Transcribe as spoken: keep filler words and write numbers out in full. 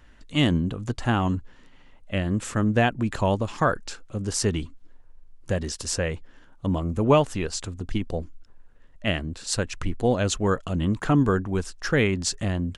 end of the town, and from that we call the heart of the city, that is to say, among the wealthiest of the people, and such people as were unencumbered with trades and